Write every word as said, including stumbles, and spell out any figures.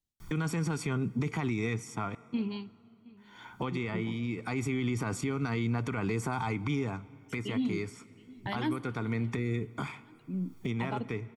una sensación de calidez, ¿sabes? Uh-huh. Oye, hay, hay civilización, hay naturaleza, hay vida, pese sí. a que es Además, algo totalmente ah, inerte. Aparte,